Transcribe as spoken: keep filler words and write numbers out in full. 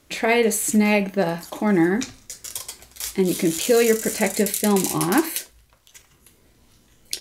try to snag the corner, and you can peel your protective film off.